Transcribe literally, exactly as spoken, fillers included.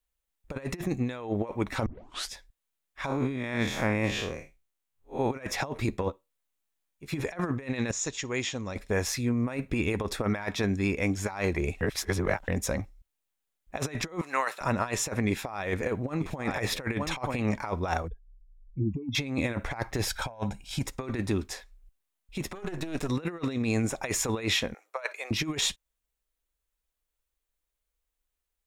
but I didn't know what would come next. How would I, what would I tell people? If you've ever been in a situation like this, you might be able to imagine the anxiety you're experiencing. As I drove north on I seventy-five, at one point I started talking out loud, engaging in a practice called hitbodedut. Hitbodedut literally means isolation, but in Jewish